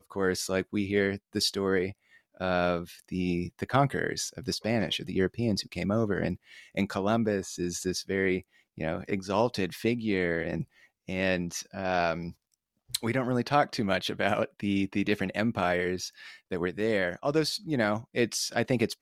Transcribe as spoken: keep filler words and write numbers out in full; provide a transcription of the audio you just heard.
of course, like we hear the story of the the conquerors, of the Spanish, of the Europeans who came over, and and Columbus is this very, you know, exalted figure, and and um, we don't really talk too much about the the different empires that were there. Although, you know, it's I think it's